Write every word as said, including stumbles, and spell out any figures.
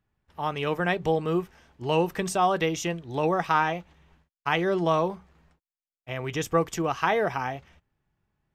on the overnight bull move. Low of consolidation, lower high, higher low, and we just broke to a higher high.